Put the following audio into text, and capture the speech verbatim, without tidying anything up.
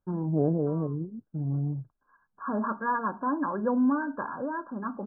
À, hiểu hiểu hiểu. À, Thì thật ra là cái nội dung á, kể á, thì nó cũng